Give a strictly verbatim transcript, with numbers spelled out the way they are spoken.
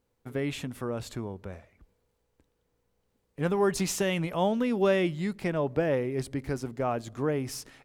motivation for us to obey. In other words, he's saying the only way you can obey is because of God's grace